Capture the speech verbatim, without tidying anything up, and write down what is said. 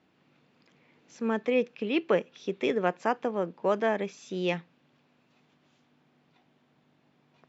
смотреть клипы хиты двадцатого года россия